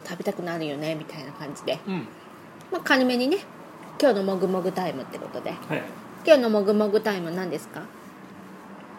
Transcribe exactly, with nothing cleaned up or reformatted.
食べたくなるよねみたいな感じで、うん、まあ、軽めにね、今日のもぐもぐタイムってことで、はい、今日のもぐもぐタイム何ですか？